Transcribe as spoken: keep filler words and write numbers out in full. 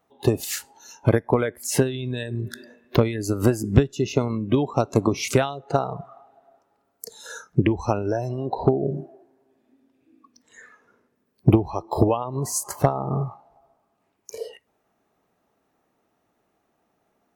motyw rekolekcyjny to jest wyzbycie się ducha tego świata, ducha lęku, ducha kłamstwa,